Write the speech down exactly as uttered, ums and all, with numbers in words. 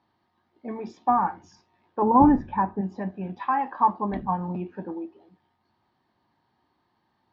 In response, the Lonas captain sent the entire complement on leave for the weekend.